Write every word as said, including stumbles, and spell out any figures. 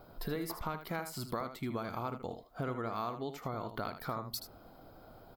Today's podcast is brought to you by Audible. Head over to audible trial dot com.